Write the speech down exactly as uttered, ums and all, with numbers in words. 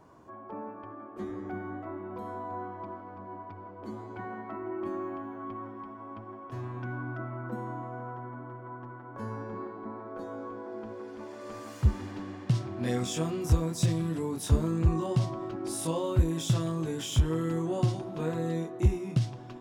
没有选择进入村落，所以山里是我唯一